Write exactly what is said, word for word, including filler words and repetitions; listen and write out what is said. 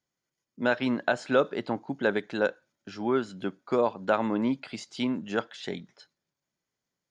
Marine Haslop est en couple avec la joueuse de cor d'harmonie Christine Jurkscheit.